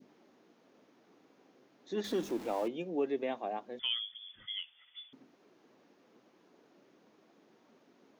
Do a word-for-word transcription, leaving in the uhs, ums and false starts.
芝士薯条，英国这边好像很少。